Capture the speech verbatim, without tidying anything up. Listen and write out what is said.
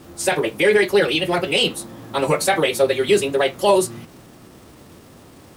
Separate very, very clearly, even if you want to put names on the hook, separate so that you're using the right clothes.